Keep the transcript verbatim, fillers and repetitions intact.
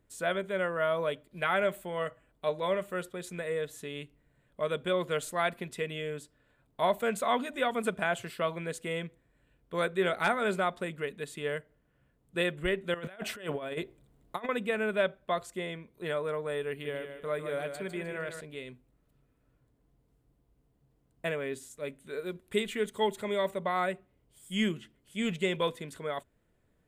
seventh in a row, like nine and four, alone in first place in the A F C. While the Bills, their slide continues. Offense, I'll give the offensive pass for struggling this game. But, you know, Allen has not played great this year. They have great, they're without Trey White. I'm going to get into that Bucs game, you know, a little later here. But, like, yeah, that's going to be an interesting game. Anyways, like, the, the Patriots, Colts coming off the bye. Huge, huge game, both teams coming off.